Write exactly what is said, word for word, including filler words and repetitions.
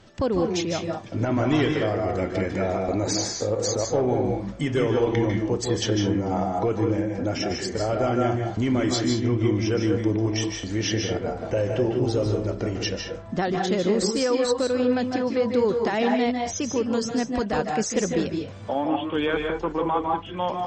poručio. Nama nije drago dakle, da nas sa ovom ideologijom podsjećaju na godine našeg stradanja. Njima i svim drugim želim poručiti iz Višegrada da je to uzaludna priča. Da li će Rusija uskoro imati u vidu tajne sigurnosne podatke Srbije? Ono što je problematično